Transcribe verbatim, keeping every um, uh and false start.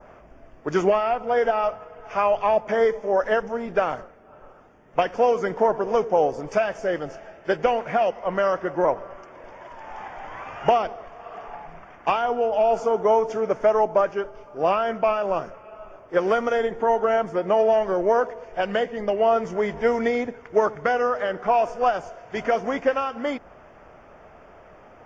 which is why I've laid out how I'll pay for every dime by closing corporate loopholes and tax havens that don't help America grow. But I will also go through the federal budget line by line, eliminating programs that no longer work and making the ones we do need work better and cost less, because we cannot meet